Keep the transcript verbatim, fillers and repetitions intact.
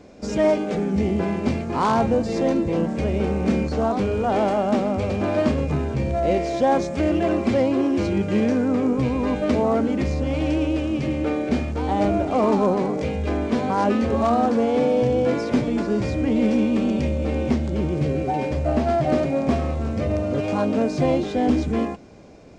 Say to me all the simple things of love. It's just the little things you do for me to see. And oh, how you always pleases me. The conversations we